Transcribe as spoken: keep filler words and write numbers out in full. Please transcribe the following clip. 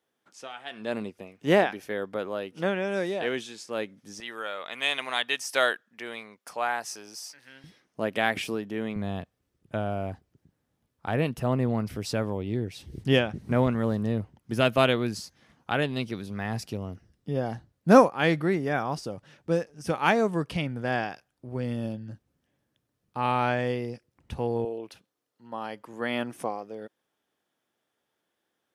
So I hadn't done anything. Yeah. To be fair, but like. No, no, no, yeah. It was just like zero. And then when I did start doing classes, mm-hmm. like actually doing that, uh, I didn't tell anyone for several years. Yeah. No one really knew. Because I thought it was, I didn't think it was masculine. Yeah. No, I agree. Yeah, also. But so I overcame that when I told my grandfather